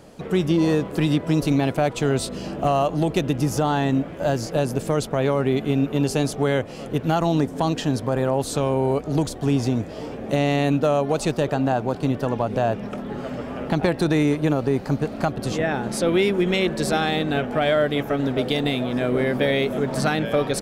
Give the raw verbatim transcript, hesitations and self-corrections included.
three D, three D printing manufacturers uh, look at the design as, as the first priority in, in the sense where it not only functions, but it also looks pleasing. And uh, what's your take on that? What can you tell about that? Compared to the, you know, the comp competition? Yeah, so we, we made design a priority from the beginning. You know, we were very, we're design focused